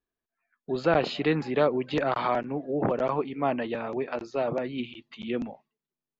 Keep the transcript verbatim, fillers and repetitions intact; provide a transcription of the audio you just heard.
uzashyire nzira ujye ahantu uhoraho imana yawe azaba yihitiyemo,